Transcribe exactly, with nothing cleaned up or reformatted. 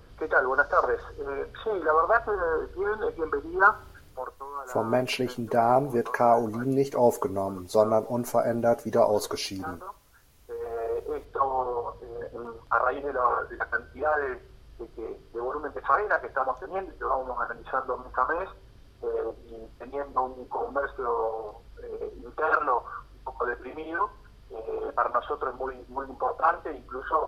¿Qué tal? Buenas tardes. Eh, sí, la verdad que bien, es bienvenida. Vom menschlichen Darm wird Kaolin nicht aufgenommen, sondern unverändert wieder ausgeschieden. Para nosotros es muy, muy importante, incluso